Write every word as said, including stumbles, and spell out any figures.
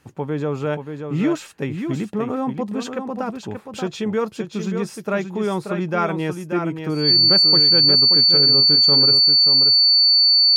powiedział, że powiedział, że już w tej już chwili w tej planują chwili podwyżkę planują podatków. podatków. Przedsiębiorcy, którzy nie strajkują solidarnie z tymi, których bezpośrednio dotyczą, dotyczą